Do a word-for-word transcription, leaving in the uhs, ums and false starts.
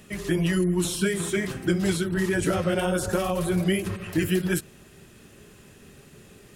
then you will see, see the misery that's dropping out is causing me. If you listen.